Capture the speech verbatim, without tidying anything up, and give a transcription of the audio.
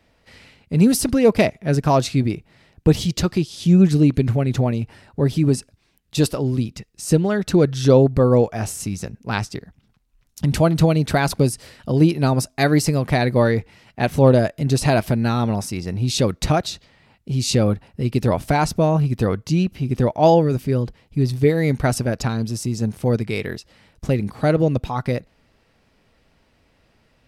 And he was simply okay as a college Q B. But he took a huge leap in twenty twenty where he was just elite, similar to a Joe Burrow-esque season last year. In twenty twenty, Trask was elite in almost every single category at Florida and just had a phenomenal season. He showed touch. He showed that he could throw a fastball. He could throw deep. He could throw all over the field. He was very impressive at times this season for the Gators. Played incredible in the pocket.